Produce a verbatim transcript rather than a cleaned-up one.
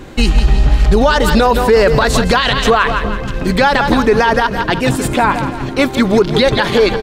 The war is not fair, but you gotta try. You gotta put the ladder against the sky if you would get ahead.